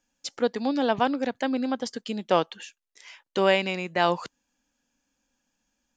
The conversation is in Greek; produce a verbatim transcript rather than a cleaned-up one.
προτιμούν να λαμβάνουν γραπτά μηνύματα στο κινητό τους. Το ενενήντα οκτώ